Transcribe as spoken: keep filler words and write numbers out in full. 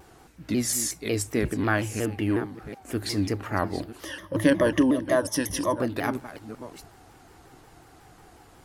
This step might help you fixing the problem. Okay, by doing that, just to open the app.